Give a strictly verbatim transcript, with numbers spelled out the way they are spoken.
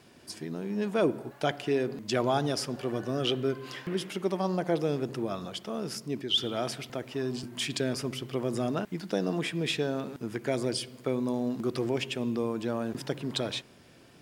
no i innych wełku. Takie działania są prowadzone, żeby być przygotowany na każdą ewentualność. To jest nie pierwszy raz, już takie ćwiczenia są przeprowadzane i tutaj no, musimy się wykazać pełną gotowością do działań w takim czasie.